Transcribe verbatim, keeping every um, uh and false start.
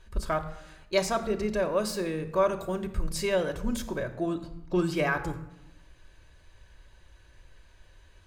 portræt, ja, så bliver det der også øh, godt og grundigt punkteret, at hun skulle være god, godhjertet.